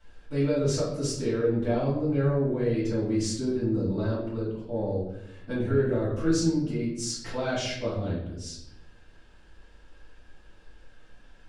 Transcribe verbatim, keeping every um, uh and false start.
They led us up the stair and down the narrow way till we stood in the lamplit hall and heard our prison gates clash behind us.